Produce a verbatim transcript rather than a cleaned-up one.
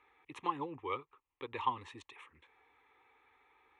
It's my old work, but the harness is different.